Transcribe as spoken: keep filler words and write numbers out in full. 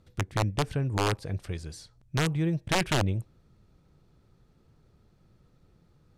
between different words and phrases. Now during pre-training,